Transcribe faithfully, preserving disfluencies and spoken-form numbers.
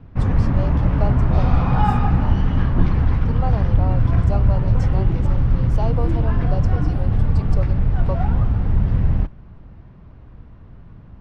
중심에 김관진 당선이 있습니다. 뿐만 아니라 김 장관은 지난 대선 때 사이버 사령부가 저지른 조직적인 불법